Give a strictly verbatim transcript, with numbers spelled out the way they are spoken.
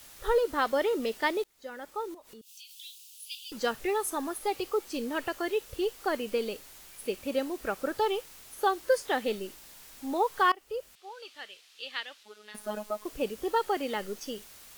ଭଳି ଭାବରେ ମେକାନିକ ଜଣକ ମୋ ଇଞ୍ଜିନର ଜଟିଳ ସମସ୍ୟାଟିକୁ ଚିହ୍ନଟ କରି ଠିକ୍ କରିଦେଲେ। ସେଥିରେ ମୁଁ ପ୍ରକୃତରେ ସନ୍ତୁଷ୍ଟ ହେଲି। ମୋ କାରଟି ପୁଣି ଥରେ ଏହାର ପୁରୁଣା ସ୍ୱରୂପକୁ ଫେରିଥିବା ପରି ଲାଗୁଛି।